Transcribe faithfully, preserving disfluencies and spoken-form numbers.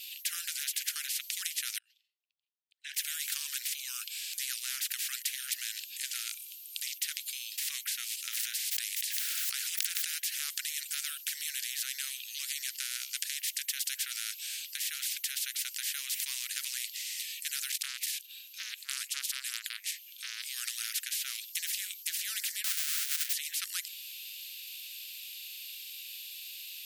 alternatives to try to support each other. It's very common for the Alaska frontiersmen and the, the typical folks of, of this state. I hope that that's happening in other communities. I know looking at the, the page statistics or the, the show statistics that the show is followed heavily in other states, uh, not just on Anchorage uh, or in Alaska. So, and if you if you're in a community where you've seen something like